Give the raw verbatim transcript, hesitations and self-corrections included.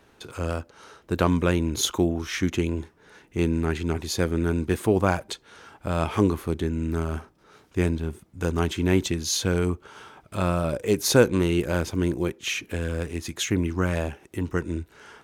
uh, the Dunblane school shooting in nineteen ninety-seven, and before that, uh, Hungerford in uh, the end of the nineteen eighties. So uh, it's certainly uh, something which uh, is extremely rare in Britain.